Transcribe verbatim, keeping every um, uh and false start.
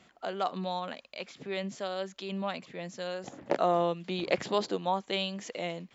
a lot more like experiences gain more experiences um be exposed to more things and